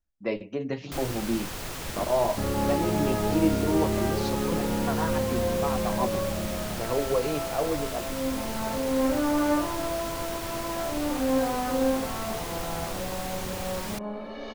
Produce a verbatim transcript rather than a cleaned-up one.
ده الجيل ده فيه موهوبين. اه ده من الجيل اللي هو كان لسه طالع بعد بعد عمرو. فهو ايه في اول الألفينات.